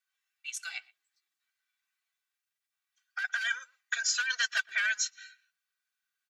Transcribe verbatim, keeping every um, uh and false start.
Please go ahead. I'm concerned that the parents